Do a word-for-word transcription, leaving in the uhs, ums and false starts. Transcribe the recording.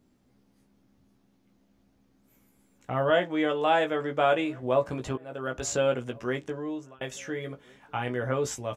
All right, we are live, everybody. Welcome to another episode of the Break the Rules live stream. I'm your host, Love